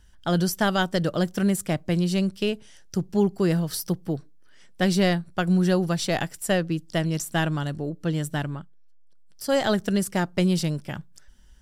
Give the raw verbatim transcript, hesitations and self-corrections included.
ale dostáváte do elektronické peněženky tu půlku jeho vstupu. Takže pak můžou vaše akce být téměř zdarma nebo úplně zdarma. Co je elektronická peněženka?